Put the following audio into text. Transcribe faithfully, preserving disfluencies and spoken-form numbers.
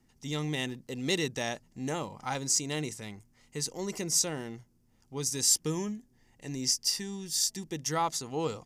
The young man admitted that, no, I haven't seen anything. His only concern was this spoon and these two stupid drops of oil.